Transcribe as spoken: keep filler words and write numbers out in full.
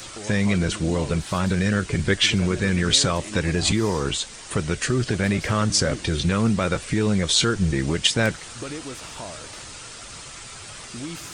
thing in this world and find an inner conviction within yourself that it is yours, for the truth of any concept is known by the feeling of certainty which that. But it was hard. We